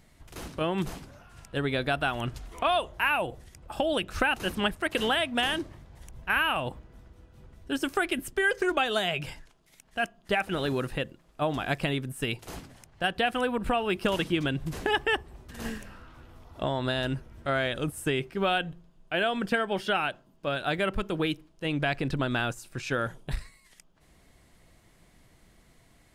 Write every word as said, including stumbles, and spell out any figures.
Boom. There we go. Got that one. Oh, ow. Holy crap. That's my freaking leg, man. Ow. There's a freaking spear through my leg. That definitely would have hit. Oh my, I can't even see. That definitely would probably killed a human. Oh man. All right, let's see. Come on. I know I'm a terrible shot, but I gotta put the weight thing back into my mouse for sure.